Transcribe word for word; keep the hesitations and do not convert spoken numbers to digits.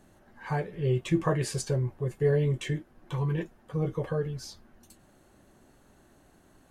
had a two-party system with varying two dominant political parties.